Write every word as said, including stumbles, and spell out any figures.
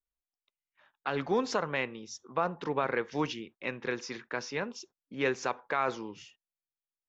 Alguns armenis van trobar refugi entre els circassians i els abkhazos.